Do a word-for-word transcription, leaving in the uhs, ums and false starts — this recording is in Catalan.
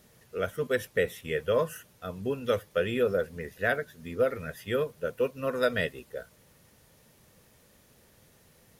La subespècie d'ós amb un dels períodes més llargs d'hibernació de tot Nord-amèrica.